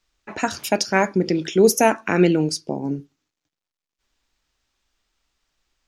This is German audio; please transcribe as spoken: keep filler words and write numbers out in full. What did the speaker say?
Pachtvertrag mit dem Kloster Amelungsborn.